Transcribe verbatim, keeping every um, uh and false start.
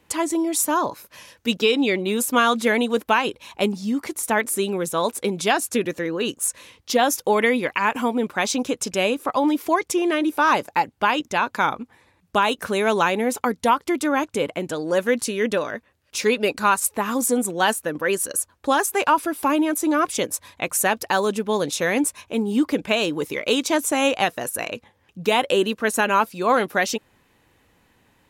advertising yourself. Begin your new smile journey with Byte, and you could start seeing results in just two to three weeks. Just order your at-home impression kit today for only fourteen ninety-five at byte dot com. Byte Clear aligners are doctor-directed and delivered to your door. Treatment costs thousands less than braces. Plus, they offer financing options, accept eligible insurance, and you can pay with your H S A F S A. Get eighty percent off your impression.